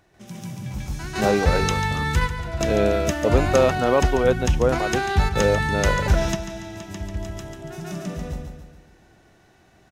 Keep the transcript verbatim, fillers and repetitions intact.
ايوه ايوه فاهم. آه طب انت احنا برضو بعدنا شويه معلش. آه احنا